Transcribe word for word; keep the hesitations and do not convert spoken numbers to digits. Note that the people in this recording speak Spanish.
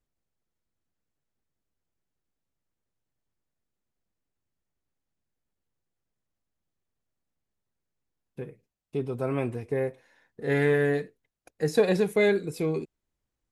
Sí, sí, totalmente. Es que eh, eso, eso fue el- su,